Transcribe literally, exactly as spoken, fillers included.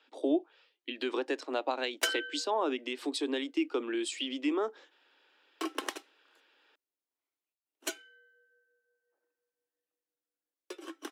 Pro, il devrait être un appareil très puissant avec des fonctionnalités comme le suivi des mains,